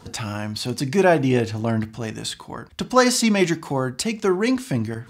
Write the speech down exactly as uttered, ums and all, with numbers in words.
time, so it's a good idea to learn to play this chord. To play a C major chord, take the ring finger